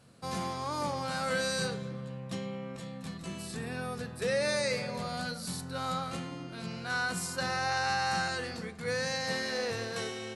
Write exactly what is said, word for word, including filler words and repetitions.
Until the day was done and I sat in regret.